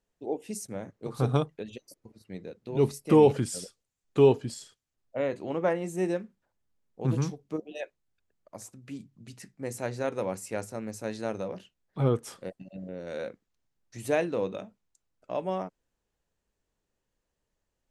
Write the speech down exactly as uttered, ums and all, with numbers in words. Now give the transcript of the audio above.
The Office mi? Yoksa Aha. Just Office miydi? The Yok, Office The diye mi geçiyordu? Office. The Office. Evet, onu ben izledim. Hı O da hı. çok böyle aslında bir, bir tık mesajlar da var. Siyasal mesajlar da var. Evet. Ee, güzel de o da. Ama